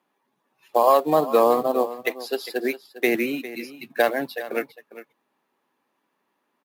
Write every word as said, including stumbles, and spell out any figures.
Former Governor of Texas Rick Perry is the current Secretary.